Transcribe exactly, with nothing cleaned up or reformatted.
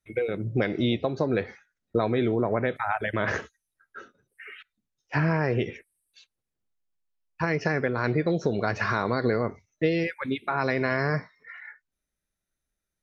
เดิมเหมือนอีต้มส้มเลยเราไม่รู้หรอกว่าได้ปลาอะไรมาใช่ใช่ใช่เป็นร้านที่ต้องสุ่มกาชามากเลยว่าแบบเอ๊ะวันนี้ปลาอะไรนะ